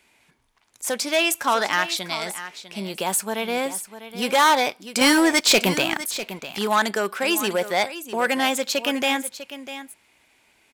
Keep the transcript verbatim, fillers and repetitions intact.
So today's call so to action call is, to action can you guess what it is? What it you is? got it. You Do got the chicken it. dance. Do the chicken dance. If you want to go crazy with go it, crazy organize, with it. a chicken organize a chicken dance.